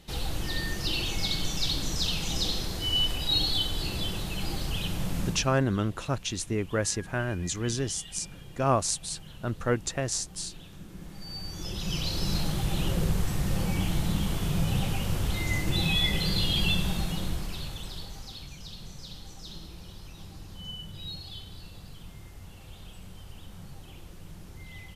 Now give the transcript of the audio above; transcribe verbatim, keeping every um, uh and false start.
The Chinaman clutches the aggressive hands, resists, gasps, and protests.